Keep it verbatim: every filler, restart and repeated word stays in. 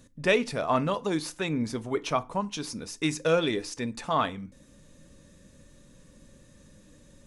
Data are not those things of which our consciousness is earliest in time.